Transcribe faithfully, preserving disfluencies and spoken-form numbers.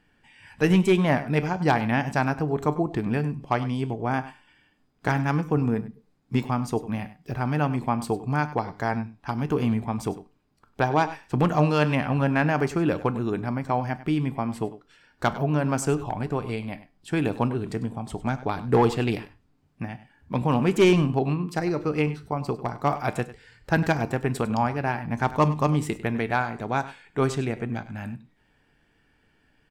แต่จริงๆเนี่ยในภาพใหญ่นะอาจารย์ณัฐวุฒิเขาพูดถึงเรื่อง point นี้บอกว่าการทำให้คนอื่นมีความสุขเนี่ยจะทำให้เรามีความสุขมากกว่าการทำให้ตัวเองมีความสุขแปลว่าสมมุติเอาเงินเนี่ยเอาเงินนั้นไปช่วยเหลือคนอื่นทำให้เขาแฮปปี้มีความสุขกับเอาเงินมาซื้อของให้ตัวเองเนี่ยช่วยเหลือคนอื่นจะมีความสุขมากกว่าโดยเฉลี่ยนะบางคนบอกไม่จริงผมใช้กับตัวเองความสุขกว่าก็อาจจะท่านก็อาจจะเป็นส่วนน้อยก็ได้นะครับก็ก็มีสิทธิ์เป็นไปได้แต่ว่าโดยเฉลี่ยเป็นแบบนั้น